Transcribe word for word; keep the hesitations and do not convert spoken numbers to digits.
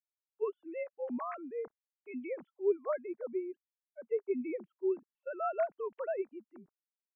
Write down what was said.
ਉਸਨੇ ਓਮਾਨ ਦੇ Indian school ਵਾਡੀ ਕਬੀਰ ਅਤੇ ਇੰਡੀਅਨ ਸਕੂਲ ਸਲਾਲਾ ਤੋਂ ਪੜ੍ਹਾਈ ਕੀਤੀ।